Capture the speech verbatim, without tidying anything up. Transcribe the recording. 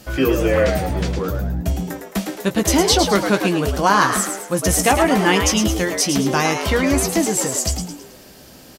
feels there and important. The potential for cooking with glass was discovered in nineteen thirteen by a curious physicist.